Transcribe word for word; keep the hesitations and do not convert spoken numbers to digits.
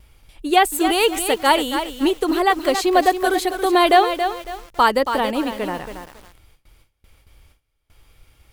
या सुरेख सकाळी मी तुम्हाला कशी मदत करू शकतो, मॅडम? पादत्राणे विकणारा.